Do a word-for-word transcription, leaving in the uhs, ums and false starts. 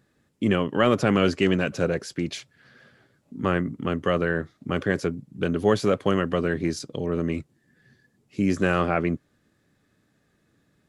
you know, around the time I was giving that TEDx speech, my my brother, my parents had been divorced at that point. My brother, he's older than me. He's now having